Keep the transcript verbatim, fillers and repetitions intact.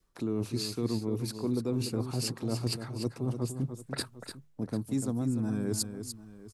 اكل مفيش شرب مفيش كل ده، مش هيوحشك اللي هيوحشك حفلات تامر حسني. وكان في زمان آه، اسمه